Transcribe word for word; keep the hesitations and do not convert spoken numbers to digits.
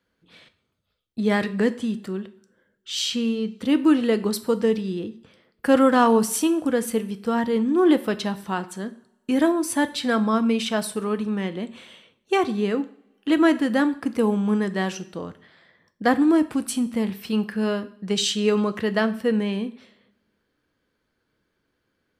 Iar gătitul și treburile gospodăriei, cărora o singură servitoare nu le făcea față, erau în sarcina mamei și a surorii mele, iar eu le mai dădeam câte o mână de ajutor, dar numai puțin tel, fiindcă, deși eu mă credeam femeie,